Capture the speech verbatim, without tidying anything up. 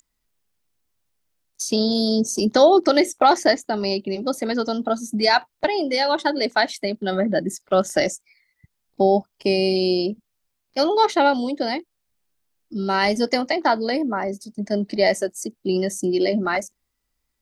Sim, sim. Tô, tô nesse processo também, é que nem você, mas eu tô no processo de aprender a gostar de ler. Faz tempo, na verdade, esse processo. Porque eu não gostava muito, né? Mas eu tenho tentado ler mais. Tô tentando criar essa disciplina, assim, de ler mais.